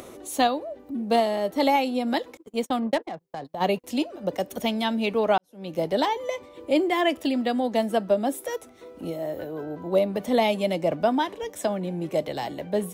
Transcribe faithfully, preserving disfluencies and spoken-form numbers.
ሰው በተለያየ መልክ የሰውን ደም ያፈሳል ዳይሬክትሊም በቀጥተኛም ሄዶ ራሱም ይገድላል ኢንዳይሬክትሊም ደግሞ ገንዘብ በመስጠት ወይም በተለያየ ነገር በማድረግ ሰውን የሚገድላል በዚህ